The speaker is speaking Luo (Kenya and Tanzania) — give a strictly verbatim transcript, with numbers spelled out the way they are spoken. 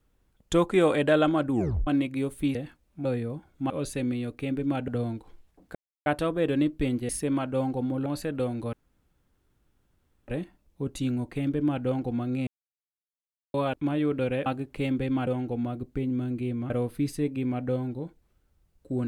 Tokyo e dala maduong' ma nigi ofise moloyo ma osemiyo kembe madongo, kata obedo ni pinje madongo moloyo mosedongore oting'o kembe madongo mang'eny. Ohala mayudore mag kembe madongo mag piny mangima kar ofisegi madongo kuonde